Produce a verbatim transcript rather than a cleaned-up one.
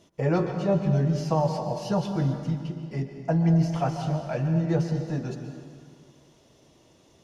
Elle obtient une licence en sciences politiques et administration à l'université de